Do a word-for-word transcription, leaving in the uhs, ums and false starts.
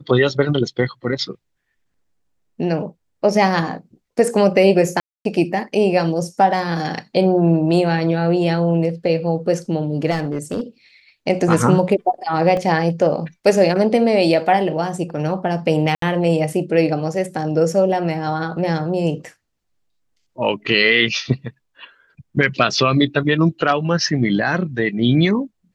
podías ver en el espejo por eso. No, o sea, pues como te digo, estaba chiquita y digamos para, en mi baño había un espejo pues como muy grande, ¿sí? Entonces Ajá. como que pasaba agachada y todo. Pues obviamente me veía para lo básico, ¿no? Para peinarme y así, pero digamos estando sola me daba, me daba miedito. Ok. Me pasó a mí también un trauma similar de niño.